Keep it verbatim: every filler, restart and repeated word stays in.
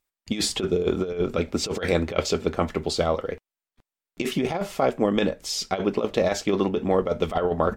used to the, the like the silver handcuffs of the comfortable salary. If you have five more minutes, I would love to ask you a little bit more about the viral marketing